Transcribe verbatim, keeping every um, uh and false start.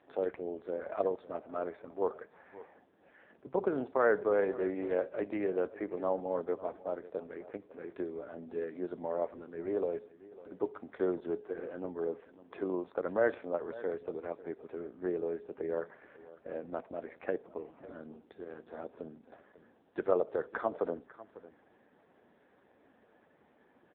titled uh, Adults, Mathematics and Work. The book is inspired by the uh, idea that people know more about mathematics than they think they do, and uh, use it more often than they realise. The book concludes with uh, a number of tools that emerge from that research that would help people to realise that they are uh, mathematics capable, and uh, to help them develop their confidence.